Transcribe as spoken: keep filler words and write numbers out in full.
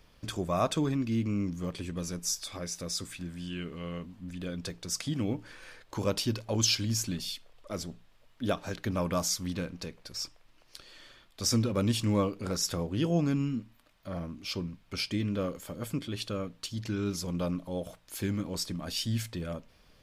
Trovato hingegen, wörtlich übersetzt, heißt das so viel wie äh, wiederentdecktes Kino, kuratiert ausschließlich, also ja, halt genau das, wiederentdecktes. Das sind aber nicht nur Restaurierungen äh, schon bestehender, veröffentlichter Titel, sondern auch Filme aus dem Archiv der